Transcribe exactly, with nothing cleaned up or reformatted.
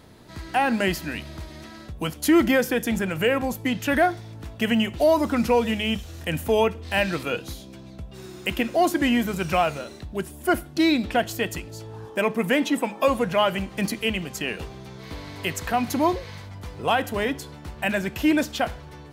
and masonry. With two gear settings and a variable speed trigger, giving you all the control you need in forward and reverse. It can also be used as a driver with fifteen clutch settings that'll prevent you from overdriving into any material. It's comfortable, lightweight, and has a keyless chuck